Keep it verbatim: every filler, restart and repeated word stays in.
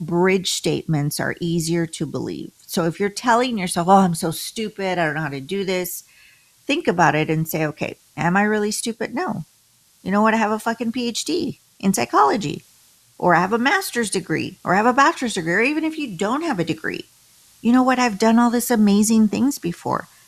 bridge statements are easier to believe. So if you're telling yourself, oh, I'm so stupid, I don't know how to do this, think about it and say, okay, am I really stupid? No. You know what? I have a fucking P H D in psychology, or I have a master's degree, or I have a bachelor's degree, or even if you don't have a degree, you know what? I've done all this amazing things before.